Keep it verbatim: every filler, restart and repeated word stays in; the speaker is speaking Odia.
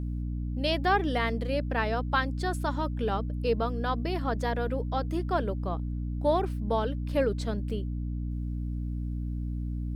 ନେଦରଲ୍ୟାଣ୍ଡରେ ପ୍ରାୟ ପାଞ୍ଚଶହ କ୍ଲବ୍ ଏବଂ ନବେ ହଜାରରୁ ଅଧିକ ଲୋକ କୋର୍ଫବଲ୍ ଖେଳୁଛନ୍ତି ।